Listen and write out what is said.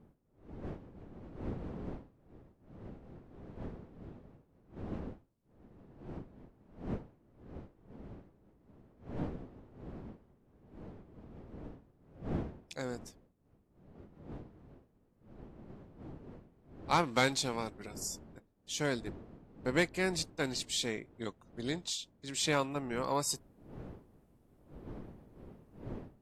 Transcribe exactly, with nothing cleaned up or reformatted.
Evet. Abi bence var biraz. Şöyle diyeyim. Bebekken cidden hiçbir şey yok. Bilinç hiçbir şey anlamıyor ama